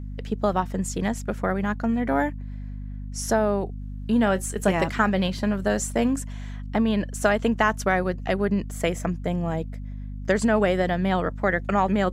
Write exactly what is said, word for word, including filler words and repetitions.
people have often seen us before we knock on their door. So, you know, it's it's like yeah. the combination of those things. I mean, so I think that's where I would I wouldn't say something like, there's no way that a male reporter, an all-male